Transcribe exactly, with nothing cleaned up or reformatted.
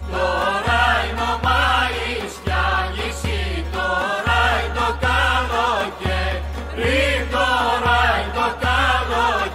Τώρα είναι ο Μάης κι αν νησί, τώρα είναι το καλοκαίρι, τώρα είναι το καλοκαίρι.